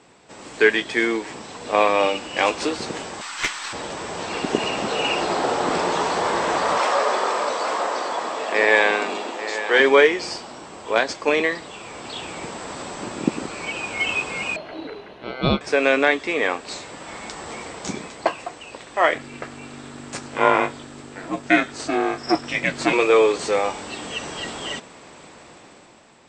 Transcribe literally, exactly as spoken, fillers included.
thirty-two uh, ounces. And Sprayways glass cleaner. It's in a nineteen ounce. Alright. Uh, I hope that's uh, helped you get some of those uh,